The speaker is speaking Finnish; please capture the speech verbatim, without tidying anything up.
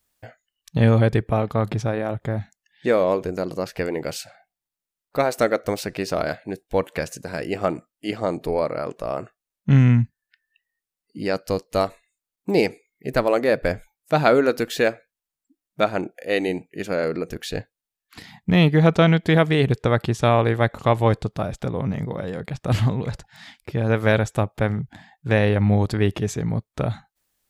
Joo, heti paukaa kisan jälkeen. Joo, oltiin täällä taas Kevinin kanssa kahdestaan katsomassa kisaa ja nyt podcasti tähän ihan, ihan tuoreeltaan. Mm. Ja tota, niin, Itävallan G P. Vähän yllätyksiä, vähän ei niin isoja yllätyksiä. Niin, kyllähän toi nyt ihan viihdyttävä kisa oli, vaikka voittotaistelua niin kuin ei oikeastaan ollut. Että kyllä se Verstappen vei ja muut vikisi, mutta